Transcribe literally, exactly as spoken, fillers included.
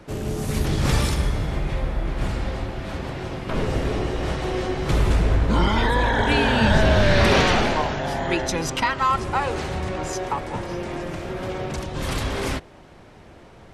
Creatures cannot hope to stop us.